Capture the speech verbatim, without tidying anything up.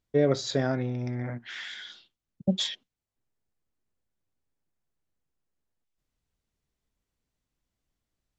هي بس يعني. ماشي.